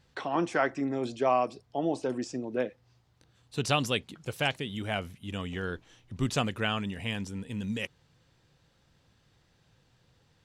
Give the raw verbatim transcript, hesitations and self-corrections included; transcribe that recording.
contracting those jobs almost every single day. So it sounds like the fact that you have, you know, your your boots on the ground and your hands in in the mix